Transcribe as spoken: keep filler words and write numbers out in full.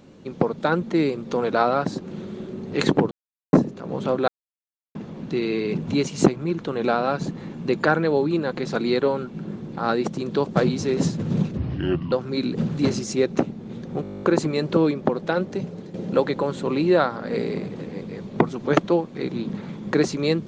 importante en toneladas exportadas. Estamos hablando de dieciséis mil toneladas de carne bovina que salieron a distintos países en dos mil diecisiete. Un crecimiento importante, lo que consolida, eh, por supuesto, el crecimiento